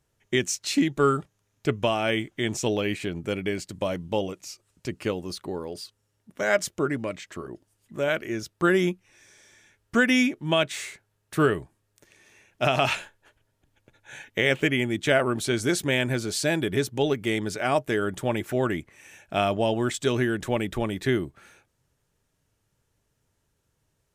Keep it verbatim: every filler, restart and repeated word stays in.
It's cheaper to buy insulation than it is to buy bullets to kill the squirrels. That's pretty much true. That is pretty, pretty much true. Uh, Anthony in the chat room says, this man has ascended. His bullet game is out there in twenty forty uh, while we're still here in twenty twenty-two.